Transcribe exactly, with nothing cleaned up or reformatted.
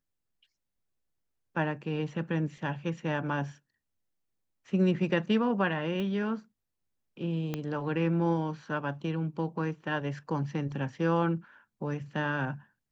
para que ese aprendizaje sea más significativo para ellos y logremos abatir un poco esta desconcentración o esta